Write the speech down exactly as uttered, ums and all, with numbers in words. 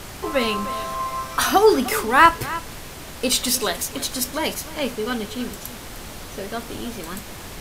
Moving. Holy crap! It's just legs. It's just legs. Hey, we got an achievement. So we got the easy one.